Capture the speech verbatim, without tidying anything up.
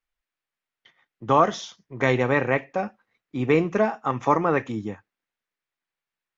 Dors gairebé recte i ventre en forma de quilla.